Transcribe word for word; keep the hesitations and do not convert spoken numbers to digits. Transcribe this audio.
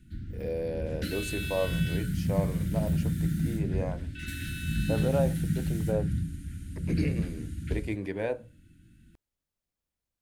آه لوسيفر، ريتشر، لا انا شفت كتير يعني. طب ايه رايك في بريكنج باد؟ بريكنج باد